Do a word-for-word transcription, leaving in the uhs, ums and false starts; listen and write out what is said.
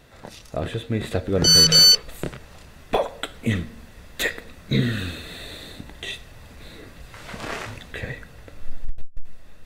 That was just me stepping on the face. Fuck you. Okay.